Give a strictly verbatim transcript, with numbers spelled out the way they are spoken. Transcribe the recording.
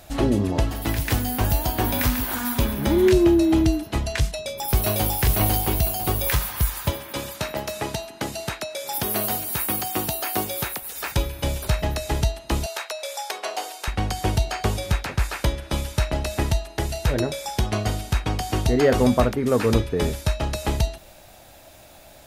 uno. Bueno, quería compartirlo con ustedes.